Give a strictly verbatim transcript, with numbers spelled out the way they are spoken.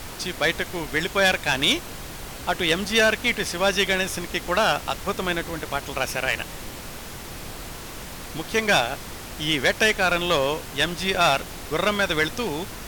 బయటకు వెళ్ళిపోయారు. కానీ అటు ఎంజీఆర్కి ఇటు శివాజీ గణేశన్కి కూడా అద్భుతమైనటువంటి పాటలు రాశారు ఆయన. ముఖ్యంగా ఈ వేటైకారంలో ఎంజీఆర్ గుర్రం మీద వెళుతూ